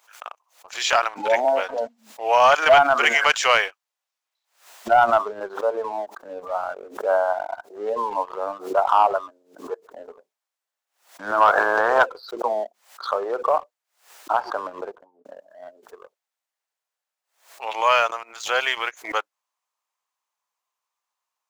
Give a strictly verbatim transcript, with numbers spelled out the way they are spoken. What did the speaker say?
مفيش اعلى من بريكنج باد واقل من بريكنج باد شويه. لا انا بالنسبه لي ممكن يبقى يبقى جيم اوف ثرونز ده اعلى من بريكنج باد، انما اللي هي قصته شيقه احسن من بريكنج يعني كده. والله انا بالنسبه لي بريكنج باد